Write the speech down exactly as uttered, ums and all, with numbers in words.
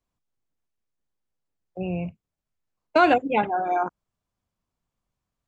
Eh, Todos los días la veo.